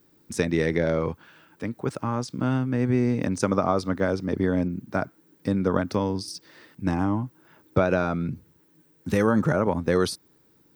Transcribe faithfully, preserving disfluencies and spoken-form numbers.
San Diego, I think with Ozma maybe, and some of the Ozma guys maybe are in that in the rentals now. But um, they were incredible. They were